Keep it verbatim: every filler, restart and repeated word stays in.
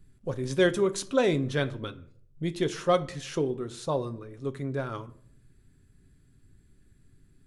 "What is there to explain, gentlemen?" Mitya shrugged his shoulders sullenly, looking down.